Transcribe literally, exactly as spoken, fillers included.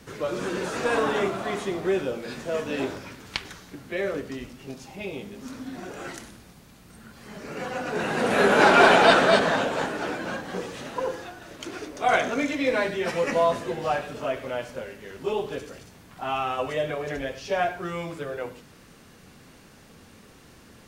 but with a steadily increasing rhythm until they could barely be contained. All right, let me give you an idea of what law school life was like when I started here. A little different. Uh, we had no internet chat rooms. There were no